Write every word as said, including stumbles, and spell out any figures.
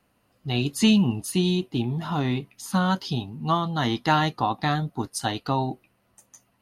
你知唔知點去沙田安麗街嗰間缽仔糕